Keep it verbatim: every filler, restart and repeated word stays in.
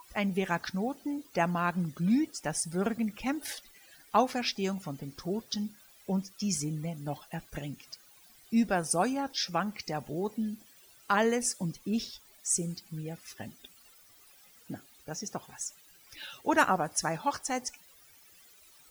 ein wirrer Knoten, der Magen glüht, das Würgen kämpft, Auferstehung von den Toten und die Sinne noch ertränkt. Übersäuert schwankt der Boden, alles und ich sind mir fremd. Na, das ist doch was. Oder aber zwei Hochzeits